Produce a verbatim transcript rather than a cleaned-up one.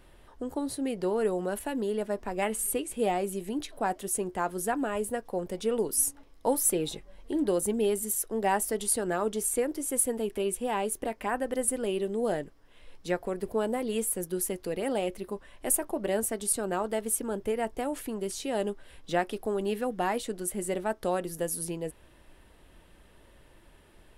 Um consumidor ou uma família vai pagar seis reais e vinte e quatro centavos a mais na conta de luz. Ou seja, em doze meses, um gasto adicional de cento e sessenta e três reais para cada brasileiro no ano. De acordo com analistas do setor elétrico, essa cobrança adicional deve se manter até o fim deste ano, já que com o nível baixo dos reservatórios das usinas